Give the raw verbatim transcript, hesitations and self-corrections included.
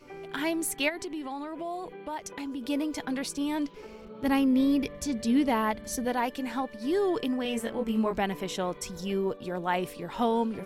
I'm scared to be vulnerable, but I'm beginning to understand that I need to do that so that I can help you in ways that will be more beneficial to you, your life, your home, your